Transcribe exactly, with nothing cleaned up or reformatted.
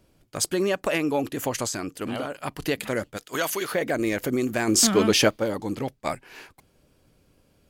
Där spring ner på en gång till Första Centrum, ja. Där apoteket har öppet. Och jag får ju skägga ner för min väns skull mm. och köpa ögondroppar.